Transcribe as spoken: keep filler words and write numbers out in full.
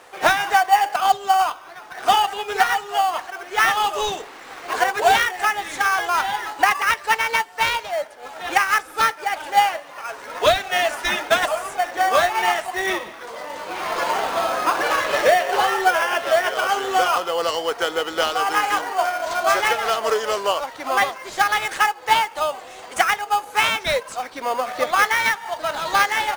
هذا بيت الله، خافوا من الله، خافوا. اخرب دياركم ان شاء الله، لا تعالكم انا لفالت يا عصات يا كلاب. وين ياسين بس؟ وين ياسين؟ بيت الله هذا بيت الله. لا حول ولا قوة الا بالله العظيم. شكلنا الامر الى الله. الله ان شاء الله ينخرب بيتهم، اجعلهم منفالت. احكي ماما احكي. الله لا ينفق، الله لا ينفق.